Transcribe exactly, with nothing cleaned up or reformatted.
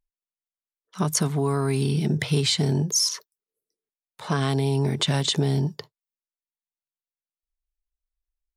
thoughts of worry, impatience, planning, or judgment.